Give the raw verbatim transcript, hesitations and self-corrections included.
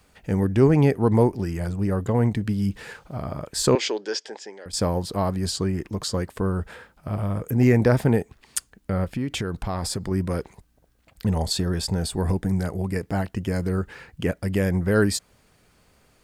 And we're doing it remotely as we are going to be uh, social distancing ourselves, obviously, it looks like for uh, in the indefinite uh, future, possibly. But in all seriousness, we're hoping that we'll get back together, get again, very